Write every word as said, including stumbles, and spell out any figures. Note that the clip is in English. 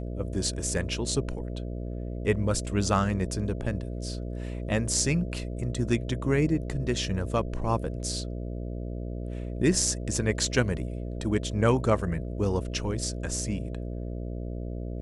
of this essential support, it must resign its independence and sink into the degraded condition of a province. This is an extremity to which no government will of choice accede.